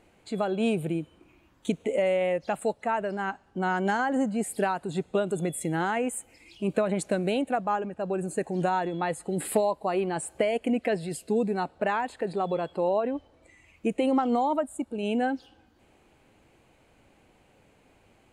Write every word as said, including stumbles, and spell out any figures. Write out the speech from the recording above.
Ativa Livre, que está é, focada na, na análise de extratos de plantas medicinais. Então, a gente também trabalha o metabolismo secundário, mas com foco aí nas técnicas de estudo e na prática de laboratório. E tem uma nova disciplina